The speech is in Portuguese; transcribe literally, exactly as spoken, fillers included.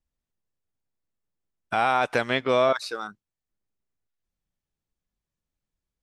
Ah, também gosto, mano.